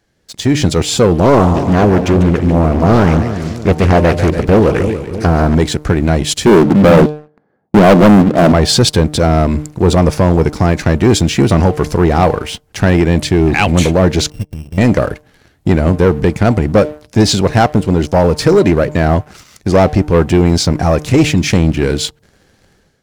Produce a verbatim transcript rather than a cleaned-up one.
institutions are so long that now we're doing it more online. If they have that capability, uh, makes it pretty nice too. But you know, one uh, my assistant um, was on the phone with a client trying to do this, and she was on hold for three hours trying to get into Ouch. one of the largest Vanguard. You know, they're a big company, but this is what happens when there's volatility right now. Is a lot of people are doing some allocation changes